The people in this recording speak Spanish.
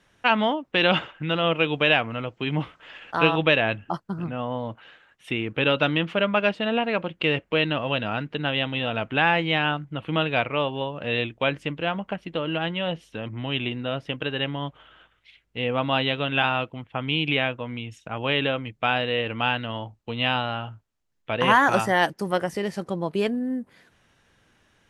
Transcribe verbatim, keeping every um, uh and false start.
Vamos, pero no nos recuperamos, no los pudimos Ah, recuperar. No, sí, pero también fueron vacaciones largas porque después, no, bueno, antes no habíamos ido a la playa, nos fuimos al Garrobo, el cual siempre vamos casi todos los años, es, es muy lindo, siempre tenemos, eh, vamos allá con la con familia, con mis abuelos, mis padres, hermanos, cuñada, ah, o pareja. sea, tus vacaciones son como bien.